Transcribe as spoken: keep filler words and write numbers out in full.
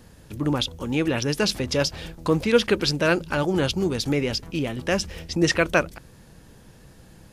brumas o nieblas de estas fechas, con cielos que presentarán algunas nubes medias y altas, sin descartar